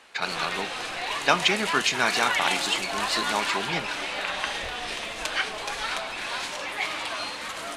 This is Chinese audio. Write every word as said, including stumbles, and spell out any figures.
场景当中，当 Jennifer 去那家法律咨询公司要求面谈。